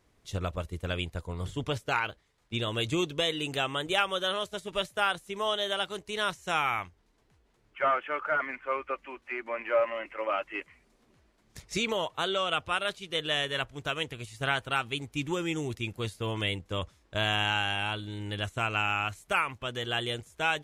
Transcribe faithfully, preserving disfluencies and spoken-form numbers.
c'è la partita l'ha vinta con uno superstar di nome Jude Bellingham. Andiamo dalla nostra superstar Simone dalla Continassa. Ciao, ciao Cami, un saluto a tutti, buongiorno, bentrovati. Simo, allora parlaci del, dell'appuntamento che ci sarà tra ventidue minuti in questo momento eh, nella sala stampa dell'Allianz Stadium.